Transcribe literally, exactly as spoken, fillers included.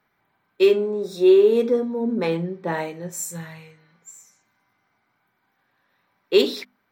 in jedem Moment deines Seins. Ich